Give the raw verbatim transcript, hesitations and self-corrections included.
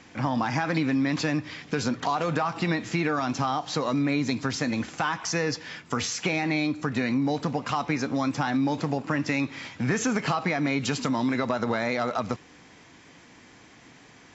home. I haven't even mentioned there's an auto document feeder on top, so amazing for sending faxes, for scanning, for doing multiple copies at one time, multiple printing. This is the copy I made just a moment ago, by the way, of the